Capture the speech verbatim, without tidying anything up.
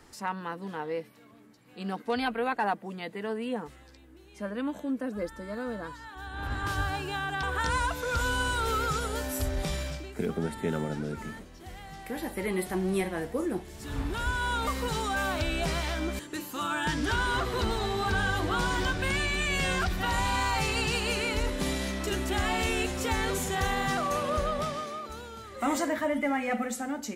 San más de una vez. Y nos pone a prueba cada puñetero día. Saldremos juntas de esto, ya lo verás. Creo que me estoy enamorando de ti. ¿Qué vas a hacer en esta mierda de pueblo? ¿Vamos a dejar el tema ya por esta noche?